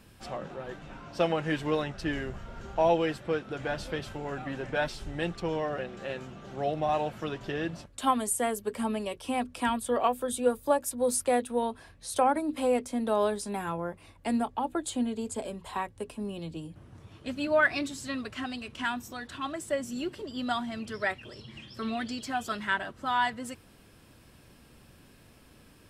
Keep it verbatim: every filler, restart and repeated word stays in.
It's hard, right? Someone who's willing to always put the best face forward, be the best mentor and, and role model for the kids. Thomas says becoming a camp counselor offers you a flexible schedule, starting pay at ten dollars an hour, and the opportunity to impact the community. If you are interested in becoming a counselor, Thomas says you can email him directly. For more details on how to apply, visit